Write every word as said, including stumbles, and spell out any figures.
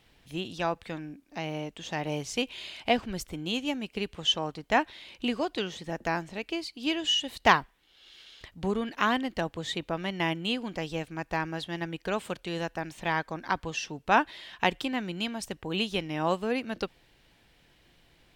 για όποιον ε, τους αρέσει, έχουμε στην ίδια μικρή ποσότητα λιγότερους υδατάνθρακες, γύρω στους επτά. Μπορούν άνετα, όπως είπαμε, να ανοίγουν τα γεύματά μας με ένα μικρό φορτίο υδατανθράκων από σούπα, αρκεί να μην είμαστε πολύ γενναιόδοροι με το